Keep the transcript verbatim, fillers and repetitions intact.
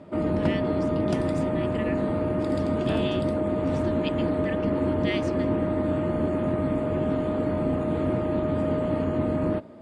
parados y que aún así no hay trabajo. Eh, justo me contaron que Bogotá es una